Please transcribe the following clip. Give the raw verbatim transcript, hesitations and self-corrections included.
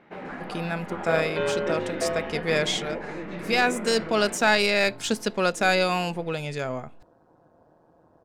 Taki nam tutaj przytoczyć takie, wiesz, gwiazdy, polecajek, wszyscy polecają, w ogóle nie działa.